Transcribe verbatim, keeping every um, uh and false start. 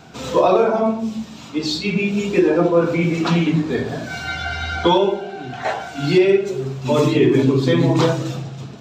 तो अगर हम इस सी डी ई के जगह पर बी डी ई लिखते हैं तो ये और ये बिल्कुल सेम हो गया।